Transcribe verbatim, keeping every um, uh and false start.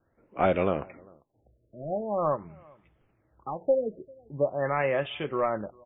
I don't know. Um, I feel like the N I S should run